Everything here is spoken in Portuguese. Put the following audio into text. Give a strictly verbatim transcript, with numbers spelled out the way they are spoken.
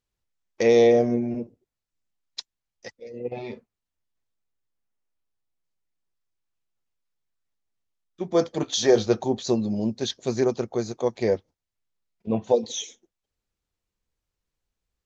É, é, tu, para te protegeres da corrupção do mundo, tens que fazer outra coisa qualquer. Não podes.